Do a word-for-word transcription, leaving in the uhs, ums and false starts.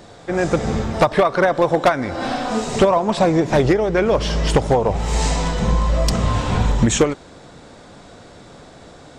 Είναι τα, τα πιο ακραία που έχω κάνει. Τώρα όμως θα, θα γύρω εντελώς στο χώρο. Μισό λεπτό.